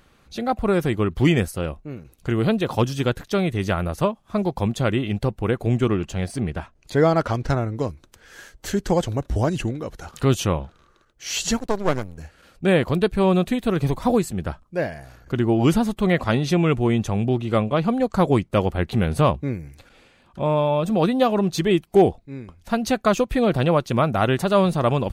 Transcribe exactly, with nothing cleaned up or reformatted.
싱가포르에서 이걸 부인했어요. 음. 그리고 현재 거주지가 특정이 되지 않아서 한국 검찰이 인터폴에 공조를 요청했습니다. 제가 하나 감탄하는 건 트위터가 정말 보안이 좋은가 보다. 그렇죠. 쉬지 않고 떠들어다녔는데. 네, 권 대표는 트위터를 계속 하고 있습니다. 네. 그리고 의사소통에 관심을 보인 정부기관과 협력하고 있다고 밝히면서 음. 어, 지금 어딨냐 그러면 집에 있고 음. 산책과 쇼핑을 다녀왔지만 나를 찾아온 사람은 없,